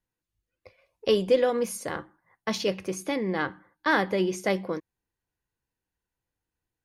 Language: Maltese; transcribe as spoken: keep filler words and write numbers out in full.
Għidilhom issa għax jekk tistenna għada jista' jkun tard.